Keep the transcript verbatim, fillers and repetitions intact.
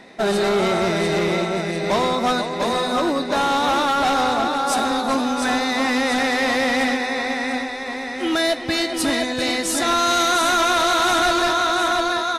मैं पिछले साल